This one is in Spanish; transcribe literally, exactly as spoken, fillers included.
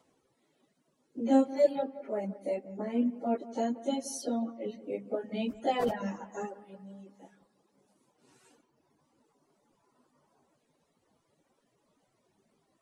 Dos de los puentes más importantes son el que conecta la Av.